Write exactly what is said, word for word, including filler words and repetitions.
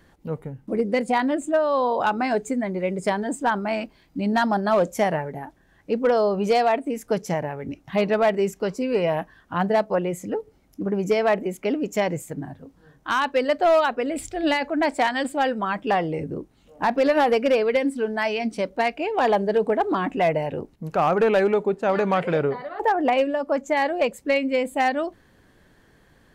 Okay. ఇప్పుడు ఇద్దరు ఛానల్స్లో అమ్మాయి వచ్చిందండి, రెండు ఛానల్స్లో అమ్మాయి నిన్న మొన్న వచ్చారు ఆవిడ. ఇప్పుడు విజయవాడ తీసుకొచ్చారు ఆవిడని, హైదరాబాద్ తీసుకొచ్చి ఆంధ్ర పోలీసులు ఇప్పుడు విజయవాడ తీసుకెళ్ళి విచారిస్తున్నారు. ఆ పిల్లతో ఆ పిల్ల ఇష్టం లేకుండా ఛానల్స్ వాళ్ళు మాట్లాడలేదు. ఆ పిల్ల నా దగ్గర ఎవిడెన్స్లు ఉన్నాయి అని చెప్పాకే వాళ్ళందరూ కూడా మాట్లాడారు. ఇంకా ఆవిడే లైవ్ లోకి వచ్చి ఆవిడే మాట్లాడారు. తర్వాత ఆవిడ లైవ్ లోకి వచ్చారు, ఎక్స్ప్లెయిన్ చేశారు.